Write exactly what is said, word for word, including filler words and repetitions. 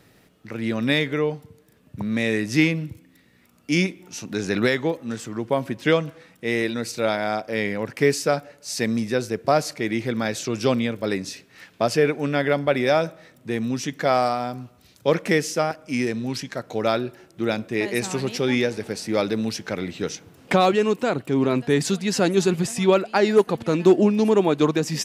Río Negro, Medellín y, desde luego, nuestro grupo anfitrión, eh, nuestra eh, orquesta Semillas de Paz, que dirige el maestro Jonier Valencia. Va a ser una gran variedad de música orquesta y de música coral durante estos ocho días de Festival de Música Religiosa. Cabe anotar que durante estos diez años el festival ha ido captando un número mayor de asistentes.